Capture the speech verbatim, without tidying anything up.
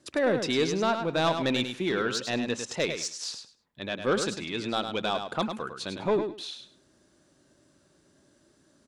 Prosperity is not without many fears and distastes, and adversity is not without comforts and hopes.